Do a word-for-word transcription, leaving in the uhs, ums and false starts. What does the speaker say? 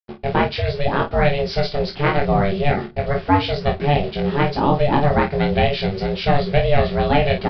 If I choose the operating systems category here, it refreshes the page and hides all the other recommendations and shows videos related to